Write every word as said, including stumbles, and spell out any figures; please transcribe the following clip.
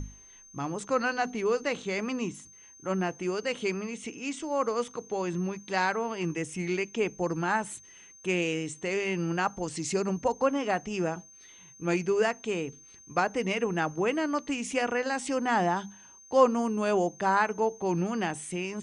Vamos con los nativos de Géminis. Los nativos de Géminis y su horóscopo es muy claro en decirle que por más que esté en una posición un poco negativa, no hay duda que va a tener una buena noticia relacionada con un nuevo cargo, con un ascenso